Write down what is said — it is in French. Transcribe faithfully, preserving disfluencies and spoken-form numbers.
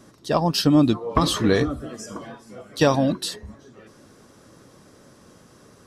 quarante chemin de Pinsoulet, quarante,